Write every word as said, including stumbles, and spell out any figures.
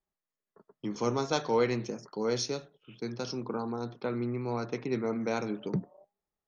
Informazioa koherentziaz, kohesioz, zuzentasun gramatical minimo batekin eman behar duzu.